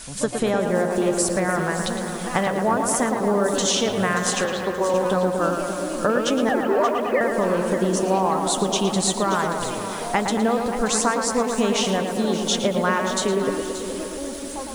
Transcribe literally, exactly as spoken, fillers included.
the failure of the experiment, and at once sent word to shipmasters the world over, urging them to look carefully for these logs which he described, and to note the precise location of each in latitude